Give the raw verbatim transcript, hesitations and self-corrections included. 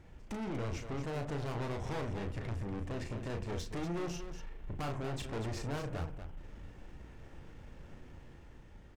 Τήλος, που ήθελα τα αγοροχώρια και καθηγητές και τέτοιος τήλος, υπάρχουν έτσι πολύ συνάρτα.